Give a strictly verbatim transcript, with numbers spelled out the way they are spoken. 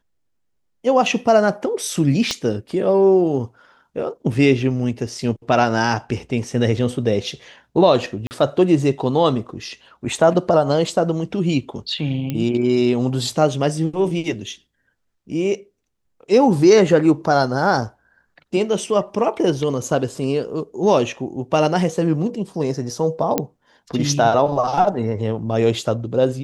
Eu acho o Paraná tão sulista que eu, eu não vejo muito assim o Paraná pertencendo à região sudeste. Lógico, de fatores econômicos, o estado do Paraná é um estado muito rico Sim. e um dos estados mais desenvolvidos. E eu vejo ali o Paraná tendo a sua própria zona, sabe assim? eu- lógico, o Paraná recebe muita influência de São Paulo, por estar Sim. ao lado, é é o maior estado do Brasil.